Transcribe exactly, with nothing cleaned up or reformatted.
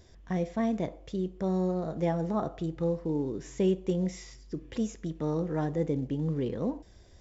I find that people there are a lot of people who say things to please people rather than being real